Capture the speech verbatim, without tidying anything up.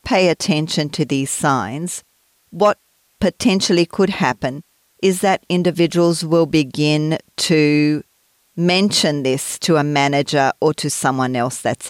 pay attention to these signs, what potentially could happen is that individuals will begin to mention this to a manager or to someone else that's